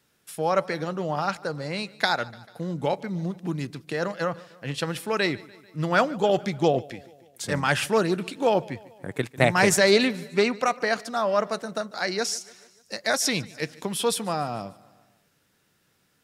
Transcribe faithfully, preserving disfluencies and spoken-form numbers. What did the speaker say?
fora pegando um ar também, cara, com um golpe muito bonito, porque era, era, a gente chama de floreio. Não é um golpe-golpe, é mais floreio do que golpe. É aquele técnico. Mas aí ele veio para perto na hora para tentar... Aí é, é assim, é como se fosse uma...